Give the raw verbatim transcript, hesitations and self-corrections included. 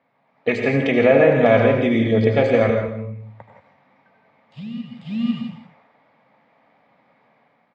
Está integrada en la red de bibliotecas de Argonne.